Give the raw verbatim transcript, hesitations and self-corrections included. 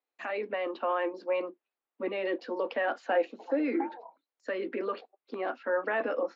caveman times when we needed to look out, say, for food. So you'd be looking out for a rabbit or